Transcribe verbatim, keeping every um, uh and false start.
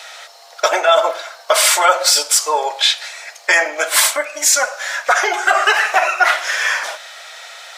I know, I froze a torch in the freezer.